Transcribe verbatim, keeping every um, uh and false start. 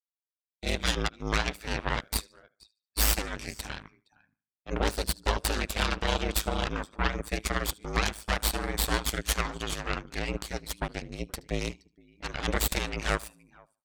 Even my favorite, Synergy Time. And with its built-in accountability tool and reporting features, MyFlexlearning solves your challenges around getting kids where they need to be and understanding how